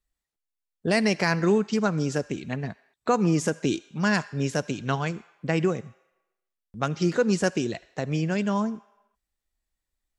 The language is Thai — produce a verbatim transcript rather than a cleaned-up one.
และในการรู้ที่ว่ามีสตินั้นน่ะก็มีสติมากมีสติน้อยได้ด้วยบางทีก็มีสติแหละแต่มีน้อย